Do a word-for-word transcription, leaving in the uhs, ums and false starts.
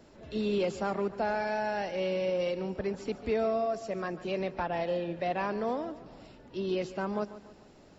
Y esa ruta eh, en un principio se mantiene para el verano y estamos